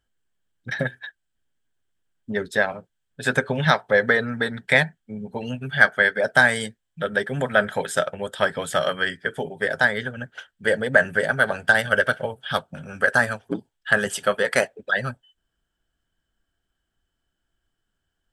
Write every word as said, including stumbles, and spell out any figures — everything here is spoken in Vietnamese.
Nhiều chảo. Bây giờ tôi cũng học về bên bên cát, cũng học về vẽ tay. Đợt đấy có một lần khổ sở, một thời khổ sở vì cái vụ vẽ tay ấy luôn á. Vẽ mấy bản vẽ mà bằng tay. Hồi đấy bác có học vẽ tay không? Hay là chỉ có vẽ kẹt máy thôi?